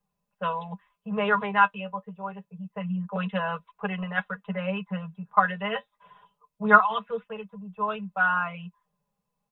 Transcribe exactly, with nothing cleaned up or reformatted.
So he may or may not be able to join us, but he said he's going to put in an effort today to be part of this. We are also slated to be joined by